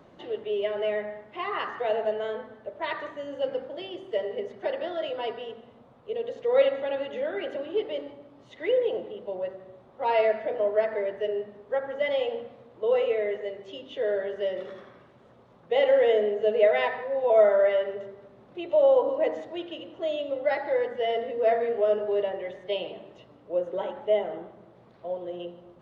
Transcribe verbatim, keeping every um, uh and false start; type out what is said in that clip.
would be on their past rather than on the practices of the police, and his credibility might be, you know, destroyed in front of a jury. And so we had been screening people with prior criminal records and representing lawyers and teachers and veterans of the Iraq War and people who had squeaky clean records and who everyone would understand was like them, only